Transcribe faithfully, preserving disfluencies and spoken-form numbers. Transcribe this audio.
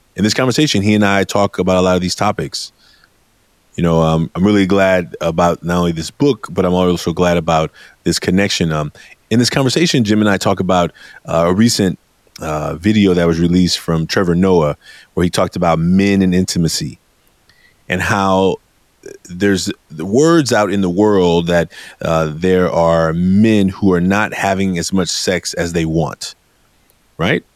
in this conversation, he and I talk about a lot of these topics. You know, um, I'm really glad about not only this book, but I'm also glad about this connection. Um, in this conversation, Jim and I talk about uh, a recent uh, video that was released from Trevor Noah, where he talked about men and intimacy and how there's the words out in the world that uh, there are men who are not having as much sex as they want. Right.